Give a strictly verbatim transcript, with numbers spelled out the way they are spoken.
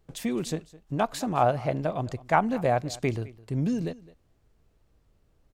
fortvivlelse nok så meget handler om det gamle verdensbillede, det middelalderlige.